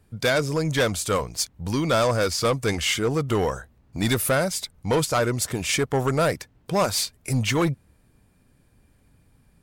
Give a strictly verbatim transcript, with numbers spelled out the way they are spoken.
Dazzling gemstones. Blue Nile has something she'll adore. Need it fast? Most items can ship overnight. Plus, enjoy